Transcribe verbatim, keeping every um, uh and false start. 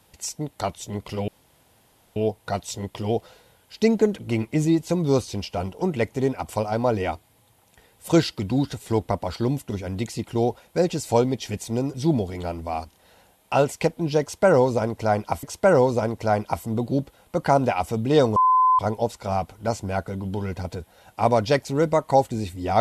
Katzenklo, Katzenklo. Stinkend ging Izzy zum Würstchenstand und leckte den Abfalleimer leer. Frisch geduscht flog Papa Schlumpf durch ein Dixie-Klo, welches voll mit schwitzenden Sumo-Ringern war. Als Captain Jack Sparrow seinen kleinen, Aff- Sparrow seinen kleinen Affen begrub, bekam der Affe Blähungen und sprang aufs Grab, das Merkel gebuddelt hatte. Aber Jack the Ripper kaufte sich Viagra